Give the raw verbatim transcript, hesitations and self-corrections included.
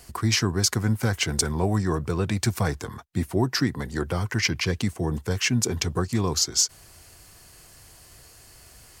increase your risk of infections and lower your ability to fight them. Before treatment, your doctor should check you for infections and tuberculosis.